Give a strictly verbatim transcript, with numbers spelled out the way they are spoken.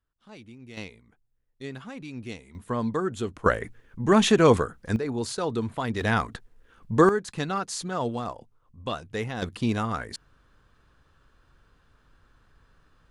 Hiding game. In hiding game from birds of prey, brush it over and they will seldom find it out. Birds cannot smell well, but they have keen eyes.